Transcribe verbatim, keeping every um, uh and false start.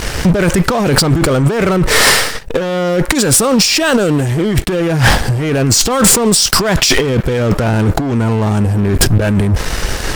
Peräti kahdeksan pykälän verran. Öö, kyseessä on Shannon-yhtye ja heidän Start From Scratch E P:ltään kuunnellaan nyt bändin